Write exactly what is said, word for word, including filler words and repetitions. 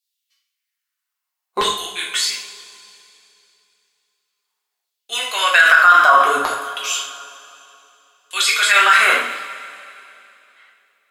Luku yksi. Ulko-ovelta kantautui koputus. Voisiko se olla Helmi?